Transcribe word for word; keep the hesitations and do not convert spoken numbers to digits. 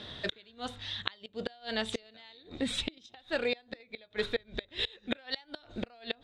referimos al diputado nacional, sí, ya se rió antes de que lo presente, Rolando Rolo,